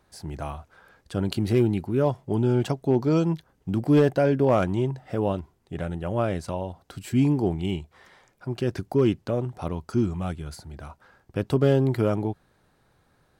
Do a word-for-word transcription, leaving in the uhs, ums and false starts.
있습니다. 저는 김세윤이고요. 오늘 첫 곡은 누구의 딸도 아닌 혜원이라는 영화에서 두 주인공이 함께 듣고 있던 바로 그 음악이었습니다. 베토벤 교향곡